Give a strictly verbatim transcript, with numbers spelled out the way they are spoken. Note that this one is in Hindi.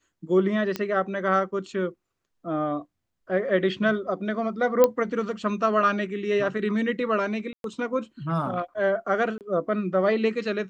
गोलियां जैसे कि आपने कहा कुछ एडिशनल अपने को मतलब रोग प्रतिरोधक क्षमता बढ़ाने के लिए या फिर इम्यूनिटी बढ़ाने के लिए कुछ ना कुछ हाँ। आ, अगर अपन दवाई लेके चले